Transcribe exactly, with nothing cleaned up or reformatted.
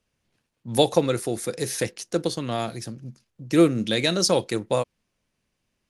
vad kommer det få för effekter på sådana liksom grundläggande saker? Bara